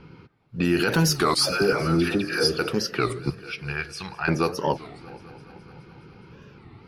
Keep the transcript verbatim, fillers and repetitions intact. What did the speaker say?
Die Rettungsgasse ermöglicht es Rettungskräften, schnell zum Einsatz aufzurufen.